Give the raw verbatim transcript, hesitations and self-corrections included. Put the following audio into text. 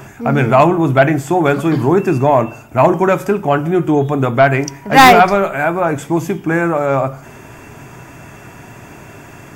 Mm-hmm. I mean, Rahul was batting so well, so if Rohit is gone, Rahul could have still continued to open the batting. And right. you have a have an explosive player. Uh,